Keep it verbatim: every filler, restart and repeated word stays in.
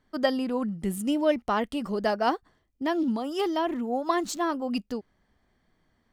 ದಲ್ಲಿರೋ Disney World ಪಾರ್ಕಿಗ್ ಹೋದಾಗ ನಂಗ್ ಮೈಯೆಲ್ಲ ರೋಮಾಂಚ್ನ ಆಗೋಗಿತ್ತು.